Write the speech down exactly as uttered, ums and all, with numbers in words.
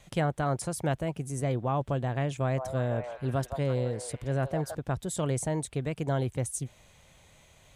qui entendent ça ce matin, qui disent « Hey, wow, Paul Darèche va être, euh, il va se, pré- se présenter un petit peu partout sur les scènes du Québec et dans les festivals. »